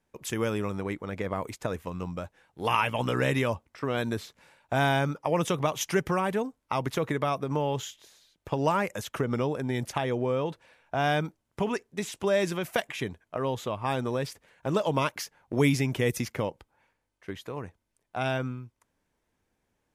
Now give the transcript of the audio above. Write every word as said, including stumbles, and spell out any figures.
up to earlier on in the week when I gave out his telephone number live on the radio. Tremendous. Um, I want to talk about Stripper Idol. I'll be talking about the most politest criminal in the entire world. Um, public displays of affection are also high on the list. And Little Max wheezing Katie's cup. True story. Um,